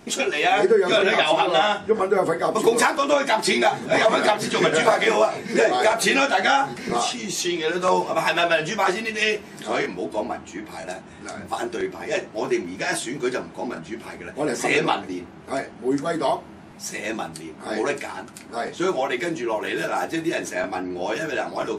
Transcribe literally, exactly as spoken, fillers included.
出嚟啊！你都有遊行啦，毓民都有份夾錢。共產黨都可以夾錢㗎，有份夾錢做民主派幾好啊！夾錢咯，大家黐線嘅都係咪係咪民主派先呢啲？所以唔好講民主派啦，反對派，因為我哋而家選舉就唔講民主派嘅啦。我哋社民連係玫瑰黨。社民連冇得揀，所以我哋跟住落嚟咧嗱，即係啲人成日問我，因為嗱我喺度